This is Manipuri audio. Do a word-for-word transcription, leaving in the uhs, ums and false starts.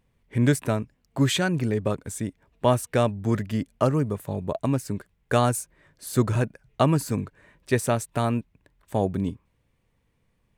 ꯍꯤꯟꯗꯨꯁꯇꯥꯟ ꯀꯨꯁꯥꯟꯒꯤ ꯂꯩꯕꯥꯛ ꯑꯁꯤ ꯄꯥꯁꯀꯥ-ꯕꯨꯔꯒꯤ ꯑꯔꯣꯏꯕ ꯐꯥꯎꯕ ꯑꯃꯁꯨꯡ ꯀꯥꯆ, ꯁꯨꯘꯗ ꯑꯃꯁꯨꯡ ꯆꯦꯆꯁꯇꯥꯟ ꯐꯥꯎꯕꯅꯤ꯫